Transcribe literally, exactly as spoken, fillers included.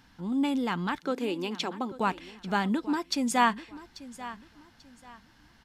Nên làm mát cơ thể nhanh chóng bằng quạt và nước mát trên da.